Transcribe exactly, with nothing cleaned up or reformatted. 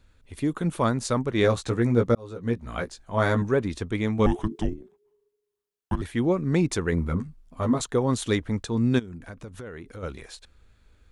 If you can find somebody else to ring the bells at midnight, I am ready to begin work at dawn. If you want me to ring them, I must go on sleeping till noon at the very earliest.